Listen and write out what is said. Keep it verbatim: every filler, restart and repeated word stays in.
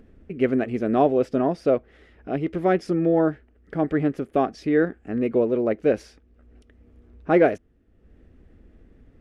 given that he's a novelist and all. So uh, he provides some more comprehensive thoughts here, and they go a little like this. Hi guys.